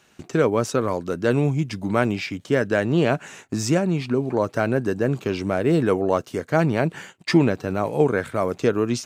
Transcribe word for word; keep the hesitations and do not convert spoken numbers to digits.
ترەوە سەرهەڵ دەدەن و هیچ گومانیشی تیادا نییە زیانیش لە وڵاتانە دەدەن کە ژمارەیە لە وڵاتیەکانیان چوونەتە ناو ئەو ڕێکخراوە تێرۆریست